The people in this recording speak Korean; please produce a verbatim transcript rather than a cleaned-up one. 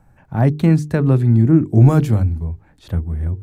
I Can't Stop Loving You를 오마주한 것이라고 해요.